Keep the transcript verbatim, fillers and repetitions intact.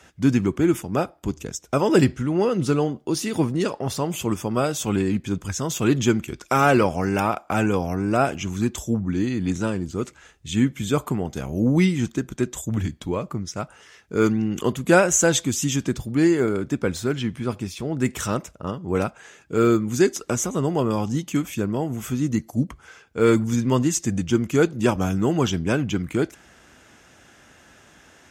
de développer le format podcast. Avant d'aller plus loin, nous allons aussi revenir ensemble sur le format, sur les épisodes précédents, sur les jump cuts. Alors là, alors là, je vous ai troublé les uns et les autres. J'ai eu plusieurs commentaires. Oui, je t'ai peut-être troublé toi, comme ça. Euh, en tout cas, sache que si je t'ai troublé, euh, t'es pas le seul. J'ai eu plusieurs questions, des craintes, hein, voilà. Euh, vous êtes un certain nombre à m'avoir dit que finalement vous faisiez des coupes, euh, que vous vous demandiez si c'était des jump cuts, dire bah non, moi j'aime bien le jump cut.